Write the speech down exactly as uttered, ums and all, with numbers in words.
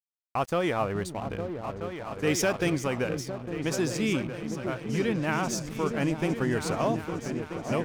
I'll tell you how they responded. I'll tell you how they, they said things like this. Missus Z, uh, you didn't ask for anything for yourself? Nope.